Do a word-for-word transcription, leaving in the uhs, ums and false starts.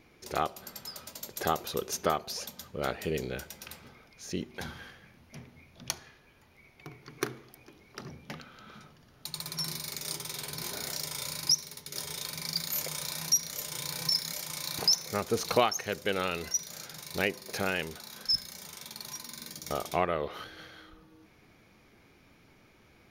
Stop the top so it stops without hitting the seat. Now if this clock had been on nighttime uh, auto,